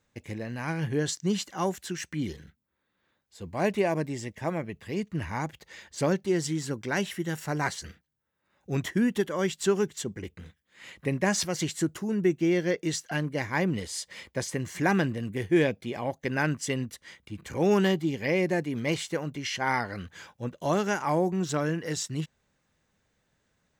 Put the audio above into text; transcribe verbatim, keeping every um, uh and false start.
Ekellar hörst nicht auf zu spielen. Sobald ihr aber diese Kammer betreten habt, sollt ihr sie sogleich wieder verlassen. Und hütet euch zurückzublicken. Denn das, was ich zu tun begehre, ist ein Geheimnis, das den Flammenden gehört, die auch genannt sind, die Throne, die Räder, die Mächte und die Scharen, und eure Augen sollen es nicht